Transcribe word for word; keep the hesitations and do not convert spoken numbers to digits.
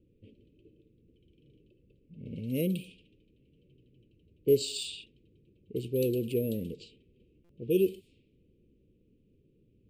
And this is where we join it. I did it.